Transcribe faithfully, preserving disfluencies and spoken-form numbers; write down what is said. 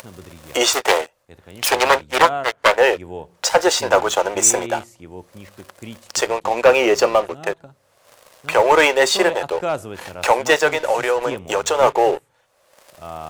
이 시대 주님은 이런 백반을 찾으신다고 저는 믿습니다. 지금 건강이 예전만 못해 병으로 인해 씨름해도 경제적인 어려움은 여전하고